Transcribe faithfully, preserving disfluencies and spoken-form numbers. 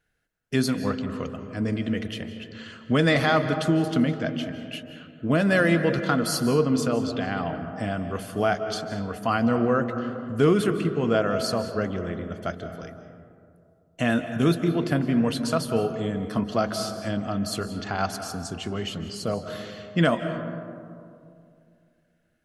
isn't working for them, and they need to make a change. When they have the tools to make that change, when they're able to kind of slow themselves down and reflect and refine their work, those are people that are self-regulating effectively. And those people tend to be more successful in complex and uncertain tasks and situations. So, you know,